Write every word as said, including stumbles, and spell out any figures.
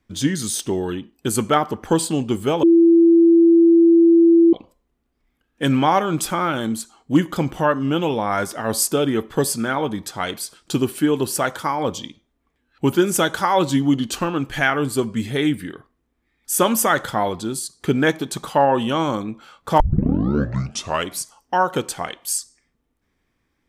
The Jesus story is about the personal development. In modern times, we've compartmentalized our study of personality types to the field of psychology. Within psychology, we determine patterns of behavior. Some psychologists, connected to Carl Jung, call types archetypes.